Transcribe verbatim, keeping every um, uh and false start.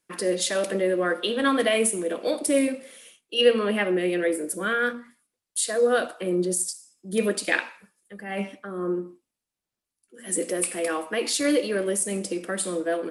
to show up and do the work, even on the days when we don't want to, even when we have a million reasons why. Show up and just give what you got, okay? Um, because it does pay off. Make sure that you are listening to personal development